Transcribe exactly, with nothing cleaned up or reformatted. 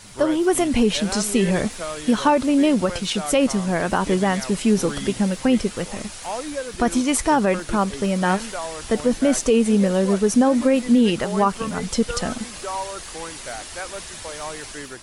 Though he was impatient to see her, he hardly knew what he should say to her about his aunt's refusal to become acquainted with her. But he discovered, promptly enough, that with Miss Daisy Miller there was no great need of walking on tiptoe.